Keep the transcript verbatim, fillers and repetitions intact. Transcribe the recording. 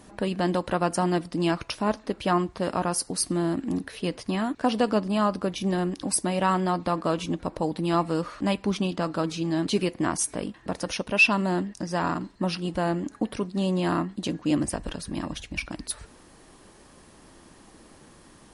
i będą prowadzone w dniach czwartego, piątego oraz ósmego kwietnia. Każdego dnia od godziny ósmej rano do godzin popołudniowych, najpóźniej do godziny dziewiętnastej. Bardzo przepraszamy za możliwe utrudnienia i dziękujemy za wyrozumiałość mieszkańców.